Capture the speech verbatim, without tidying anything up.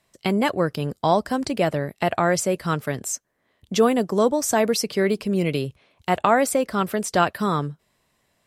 and networking all come together at R S A Conference. Join a global cybersecurity community at r s a conference dot com.